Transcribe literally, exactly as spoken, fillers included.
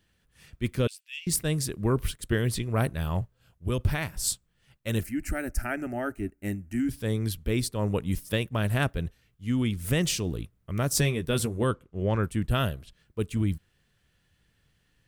Because these things that we're experiencing right now will pass. And if you try to time the market and do things based on what you think might happen, you eventually, I'm not saying it doesn't work one or two times, but you